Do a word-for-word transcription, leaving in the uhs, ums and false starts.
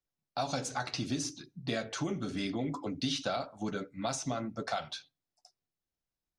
Auch als Aktivist der Turnbewegung und Dichter wurde Maßmann bekannt.